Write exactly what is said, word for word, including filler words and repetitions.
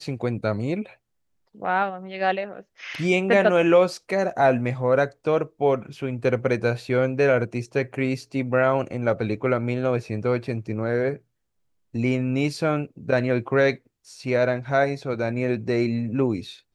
cincuenta mil. Wow, me llega lejos. ¿Quién Te ganó toca. el Oscar al mejor actor por su interpretación del artista Christy Brown en la película mil novecientos ochenta y nueve? Liam Neeson, Daniel Craig, Ciarán Hinds o Daniel Day-Lewis.